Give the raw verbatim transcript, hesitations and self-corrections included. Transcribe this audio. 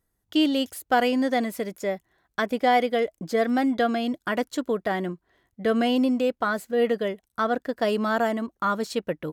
WikiLeaks പറയുന്നതനുസരിച്ച്, അധികാരികൾ German domain അടച്ചുപൂട്ടാനും ഡൊമെയ്നിന്റെ പാസ്വേഡുകൾ അവർക്ക് കൈമാറാനും ആവശ്യപ്പെട്ടു.